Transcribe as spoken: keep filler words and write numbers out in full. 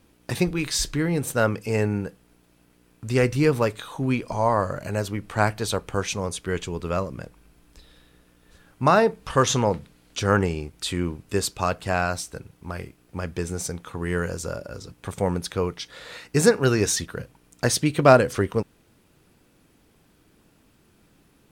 I think we experience them in the idea of like who we are and as we practice our personal and spiritual development. My personal journey to this podcast and my my business and career as a as a performance coach isn't really a secret. I speak about it frequently.